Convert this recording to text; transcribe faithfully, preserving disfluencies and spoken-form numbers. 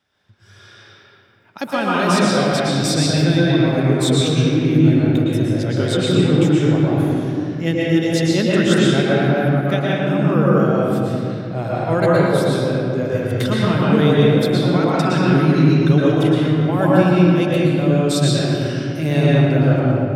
I find myself asking the same thing when I'm on social media and I look at things. I go through the tree life. And, and it's interesting. I've got a number of uh, articles that, that have come my way. I've spent a lot of time reading, going through, marking, making notes, and, and uh,